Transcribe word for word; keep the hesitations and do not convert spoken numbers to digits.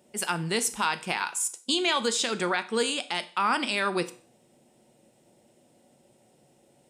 is on this podcast. Email the show directly at onairwith